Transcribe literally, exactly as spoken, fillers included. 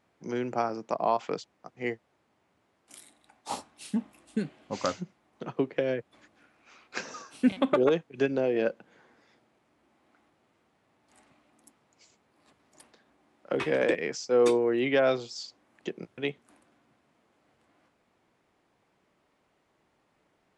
Moon pies at the office. Not here. Okay. Okay. Really? We didn't know yet. Okay, so are you guys getting ready?